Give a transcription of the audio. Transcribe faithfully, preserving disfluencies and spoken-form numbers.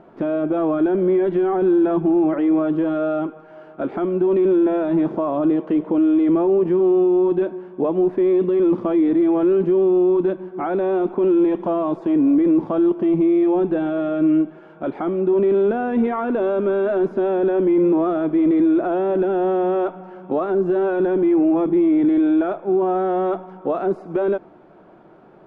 تاب ولم يجعل له عوجا. الحمد لله خالق كل موجود ومفيض الخير والجود على كل قاص من خلقه ودان. الحمد لله على ما أسال من وابل الآلاء وأزال من وبيل اللأواء وأسبل